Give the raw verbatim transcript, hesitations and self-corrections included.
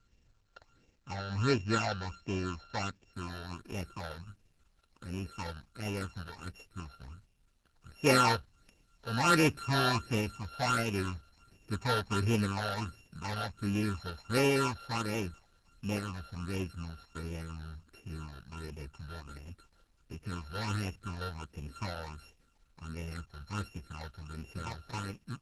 And his job is to stop the electron and from electrical execution. So, in order to create society to cope with human laws, they have to use a whole sort of negative engagements for them to be able to dominate, because they have to over control and they have to justify to themselves.